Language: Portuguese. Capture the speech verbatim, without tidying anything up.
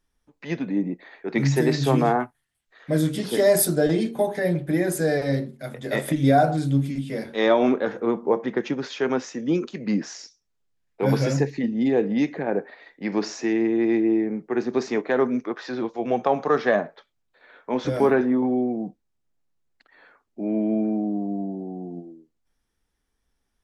entupido de, de- eu tenho que Entendi. selecionar. Mas o que Isso que é isso daí? Qual que é a empresa? É a- de é, afiliados do que que é? é um, é- o o aplicativo se chama-se Linkbiz. Então você se Aham. afilia ali, cara, e você, por exemplo, assim, eu quero, eu preciso, eu vou montar um projeto. Vamos supor Ah, ali o, o